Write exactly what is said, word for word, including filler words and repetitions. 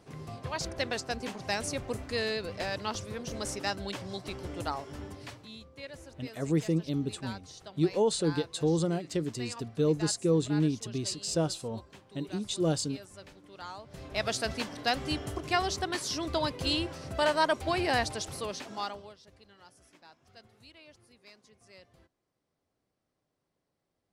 Eu acho que tem bastante importância porque uh, nós vivemos numa cidade muito multicultural. And everything in between. You also get tools and activities to build the skills you need to be successful, and each lesson é bastante importante porque elas também se juntam aqui para dar apoio a estas pessoas que moram hoje aqui na nossa cidade. Portanto, vir a estes eventos e dizer